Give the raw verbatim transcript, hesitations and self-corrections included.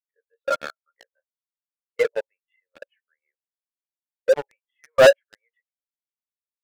to this unforgiveness, it will be too much for you. It will be too much for you to